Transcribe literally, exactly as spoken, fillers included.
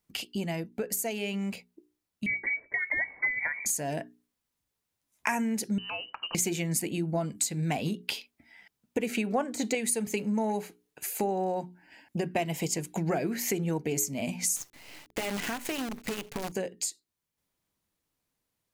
you know, but saying and decisions that you want to make. But if you want to do something more for the benefit of growth in your business, then having people that